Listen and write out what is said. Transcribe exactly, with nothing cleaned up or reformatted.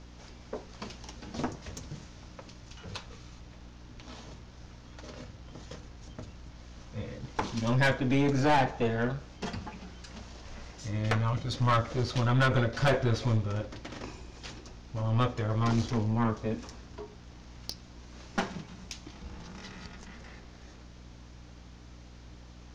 And you don't have to be exact there. And I'll just mark this one. I'm not going to cut this one, but while I'm up there, I might as well mark it.